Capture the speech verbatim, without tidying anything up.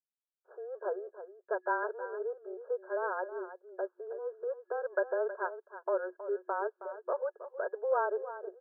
छी भई, कतार में मेरे पीछे खड़ा आदमी पसीने से तरबतर था और उसके पास बहुत बदबू आ रही थी।